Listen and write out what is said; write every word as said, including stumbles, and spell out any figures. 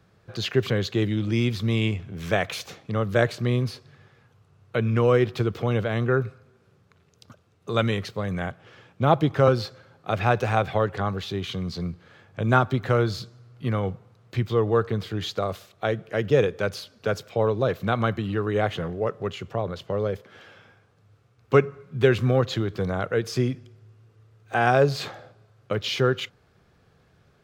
description I just gave you leaves me vexed. You know what vexed means? Annoyed to the point of anger. Let me explain that. Not because I've had to have hard conversations and, and not because, you know, people are working through stuff. I, I get it. That's that's part of life. And that might be your reaction. What What's your problem? It's part of life. But there's more to it than that, right? See, as a church,